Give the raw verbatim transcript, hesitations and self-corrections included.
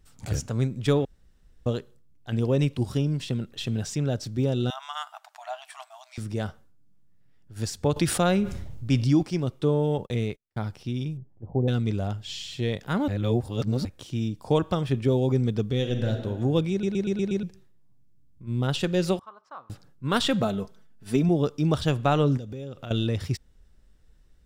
אז תמיד, ג'ו, אני רואה ניתוחים שמנסים להצביע למה הפופולריות שלו מאוד נפגעה. וספוטיפיי, בדיוק עם אותו קאקי, לכו לי למילה, שאמה לא הוא חרד נוזק, כי כל פעם שג'ו רוגן מדבר את דעתו, והוא רגיל, מה שבאזור חלציו, מה שבא לו. ואם עכשיו בא לו לדבר על חיסון,